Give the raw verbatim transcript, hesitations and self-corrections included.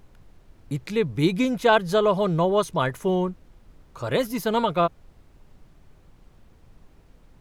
इतले बेगीन चार्ज जालो हो नवो स्मार्टफोन? खरेंच दिसना म्हाका!